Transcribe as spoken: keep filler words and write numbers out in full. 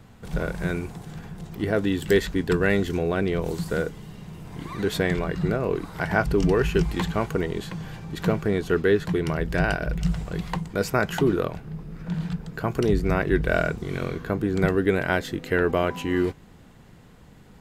That, and you have these basically deranged millennials that they're saying like, no, I have to worship these companies. These companies are basically my dad. Like, that's not true though. Company's not your dad, you know. The company's never gonna actually care about you.